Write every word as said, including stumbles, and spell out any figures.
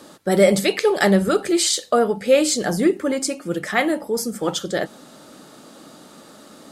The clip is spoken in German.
Bei der Entwicklung einer wirklich europäischen Asylpolitik wurden keine großen Fortschritte erzielt.